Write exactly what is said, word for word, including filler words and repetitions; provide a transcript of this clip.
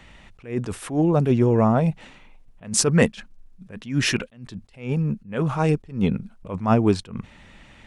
Play the fool under your eye, and submit that you should entertain no high opinion of my wisdom.